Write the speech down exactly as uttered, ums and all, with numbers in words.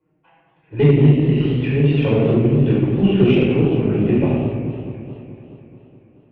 L'église est située sur la commune de Pousse-le-Château, dans le département.